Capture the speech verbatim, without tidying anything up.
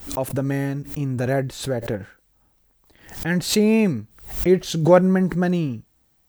of the man in the red sweater. And same, it's government money.